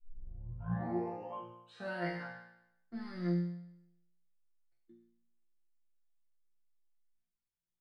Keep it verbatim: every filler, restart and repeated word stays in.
ใช่ค่ะอืม